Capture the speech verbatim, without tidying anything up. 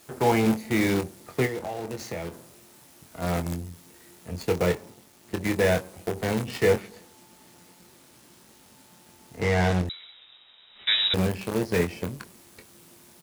we're going to clear all of this out. Um, and so by to do that, hold down Shift and initialization.